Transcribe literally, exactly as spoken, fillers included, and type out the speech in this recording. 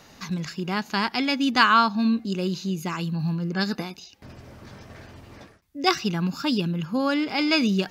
من الخلافة الذي دعاهم إليه زعيمهم البغدادي. داخل مخيم الهول الذي